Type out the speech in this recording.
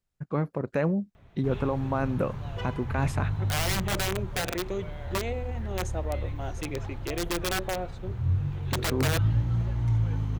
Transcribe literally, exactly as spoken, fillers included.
Lo coges por Temu y yo te lo mando a tu casa. Ahora yo tengo un carrito lleno de zapatos más, así que si quieres yo te lo paso. Tú,